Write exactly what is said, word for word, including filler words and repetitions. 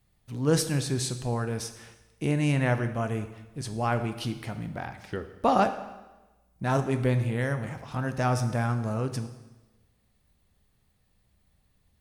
listeners who support us, any and everybody is why we keep coming back. Sure. But now that we've been here, we have one hundred thousand downloads, and